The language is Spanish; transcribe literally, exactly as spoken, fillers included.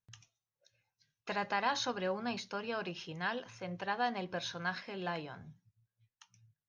Tratará sobre una historia original centrada en el personaje Lion.